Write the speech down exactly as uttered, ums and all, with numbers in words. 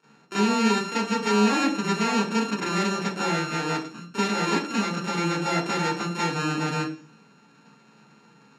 Они какие-то немного побежали просто примерно такое же. Вот первая лекция, на которой я была, первая синтеза,